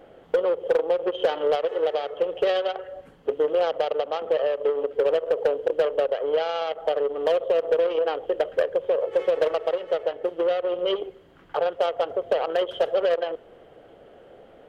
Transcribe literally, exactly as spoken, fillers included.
inuu furmo bishan laba iyo labaatankeeda gudoomiyaha baarlamaanka ee dowlad goboleedka koonfur galbeed ayaa fariin noo soo diray inaan si dhaqso ka soo ka soo dalno fariintaas aan ku jawaabaynay arrintaas aan ku soconay shaqadeena